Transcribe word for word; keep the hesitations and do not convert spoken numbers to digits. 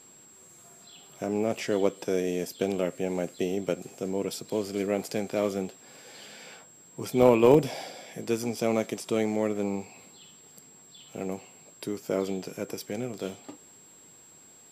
I'm not sure what the spindle R P M might be, but the motor supposedly runs ten thousand with no load. It doesn't sound like it's doing more than, I don't know, two thousand at the spindle. The